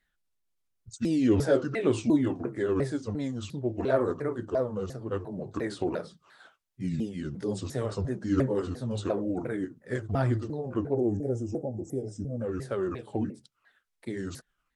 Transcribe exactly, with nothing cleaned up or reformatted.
Sí, o sea, tiene lo suyo, porque a veces también es un poco largo. Creo que cada una dura como tres horas. Y, y entonces es bastante tiempo, a veces uno se aburre. Es más, yo tengo un recuerdo de hace cuando fui a decir una vez a ver el Hobbit, que es